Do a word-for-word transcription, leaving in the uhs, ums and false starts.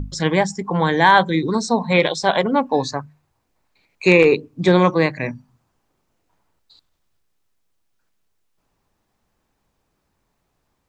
se le veía así como al lado y unas ojeras, o sea, era una cosa que yo no me lo podía creer.